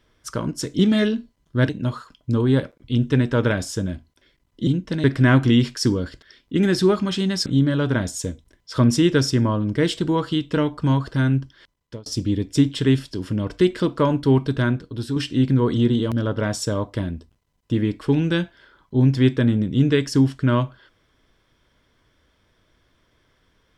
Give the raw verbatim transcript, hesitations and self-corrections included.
Das ganze E-Mail wird nach neuen Internetadressen. Internet wird genau gleich gesucht. Irgendeine Suchmaschine, so E-Mail-Adresse. Es kann sein, dass Sie mal einen Gästebucheintrag gemacht haben, dass Sie bei einer Zeitschrift auf einen Artikel geantwortet haben oder sonst irgendwo Ihre E-Mail-Adresse angegeben. Die wird gefunden und wird dann in den Index aufgenommen.